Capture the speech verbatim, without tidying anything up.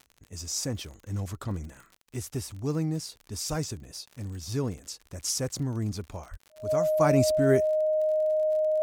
is essential in overcoming them. It's this willingness, decisiveness, and resilience that sets Marines apart. With our fighting spirit